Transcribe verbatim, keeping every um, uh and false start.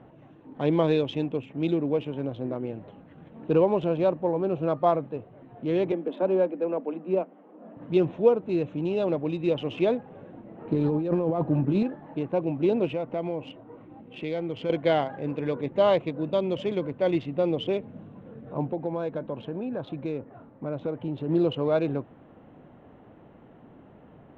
hay más de doscientos mil uruguayos en asentamiento. Pero vamos a llegar por lo menos una parte, y había que empezar y había que tener una política bien fuerte y definida, una política social que el gobierno va a cumplir y está cumpliendo. Ya estamos llegando cerca entre lo que está ejecutándose y lo que está licitándose a un poco más de catorce mil, así que van a ser quince mil los hogares los